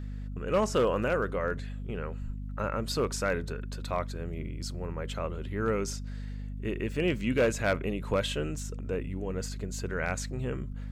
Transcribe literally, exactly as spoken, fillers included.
And also, on that regard, you know, I, I'm so excited to, to talk to him. He's one of my childhood heroes. If any of you guys have any questions that you want us to consider asking him,